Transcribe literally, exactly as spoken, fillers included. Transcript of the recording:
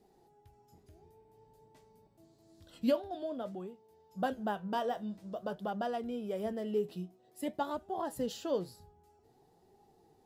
Yango mona boy, ba ba ba ba ba balani ya yana leki. C'est par rapport à ces choses.